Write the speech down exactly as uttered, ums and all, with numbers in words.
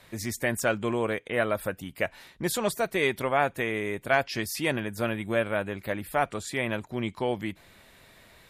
resistenza al dolore e alla fatica. Ne sono state trovate tracce sia nelle zone di guerra del califfato sia in alcuni covi